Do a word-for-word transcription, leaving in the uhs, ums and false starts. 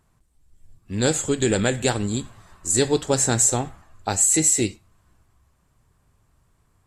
neuf rue de la Malgarnie, zéro trois, cinq cents à Cessé